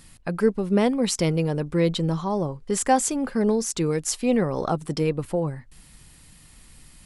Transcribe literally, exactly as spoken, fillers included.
A group of men were standing on the bridge in the hollow, discussing Colonel Stewart's funeral of the day before.